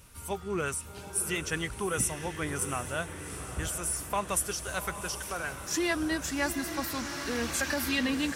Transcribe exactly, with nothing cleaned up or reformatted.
W ogóle zdjęcia, niektóre są w ogóle nieznane. Wiesz, to jest fantastyczny efekt też kwareli. Przyjemny, przyjazny sposób yy, przekazuje największy